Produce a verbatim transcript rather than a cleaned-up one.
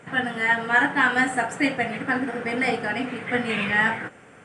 பண்ணுங்க, மறக்காம சப்ஸ்கிரைப் பண்ணிட்டு பக்கத்துல பெல் ஐகானை கிளிக் பண்ணிடுங்க.